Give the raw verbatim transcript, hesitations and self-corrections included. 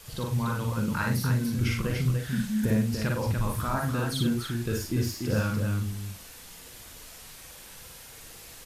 doch mal noch im Einzelnen besprechen, denn ich habe auch ein paar Fragen dazu. Das ist ähm,